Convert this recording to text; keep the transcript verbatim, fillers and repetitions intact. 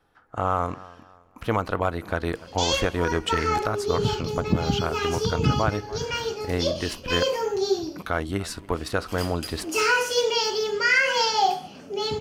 Prima întrebare care o ofer eu de obicei invitaților și poate mai așa de mult ca întrebare e despre ca ei să povestească mai mult despre